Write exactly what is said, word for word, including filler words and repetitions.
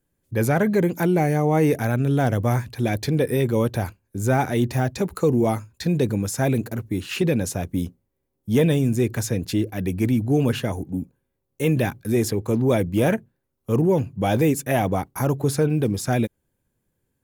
Da zarar garin Allah ya waye a ranar Laraba talatin da ɗaya ga wata, za a yi ta tafka ruwa tun daga misalin ƙarfe shida na safe. Yanayin zai kasance a digiri goma sha hudu, inda zai sauka zuwa biyar, ruwan ba zai tsaya ba har kusan da misalin